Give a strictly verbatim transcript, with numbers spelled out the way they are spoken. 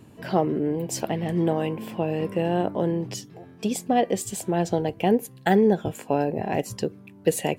Willkommen zu einer neuen Folge und diesmal ist es mal so eine ganz andere Folge, als du bisher